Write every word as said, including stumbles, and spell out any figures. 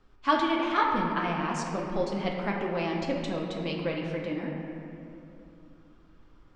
"How did it happen?" I asked when Polton had crept away on tiptoe to make ready for dinner.